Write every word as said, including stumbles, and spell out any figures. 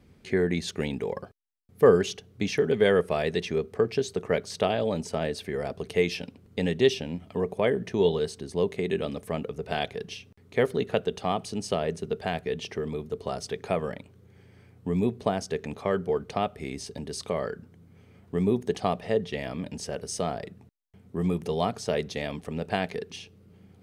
Security screen door. First, be sure to verify that you have purchased the correct style and size for your application. In addition, a required tool list is located on the front of the package. Carefully cut the tops and sides of the package to remove the plastic covering. Remove plastic and cardboard top piece and discard. Remove the top head jamb and set aside. Remove the lock side jamb from the package.